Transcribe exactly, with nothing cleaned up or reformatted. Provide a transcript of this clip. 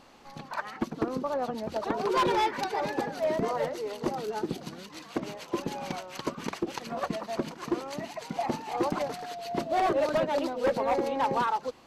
Bakal akan nyata. Oke.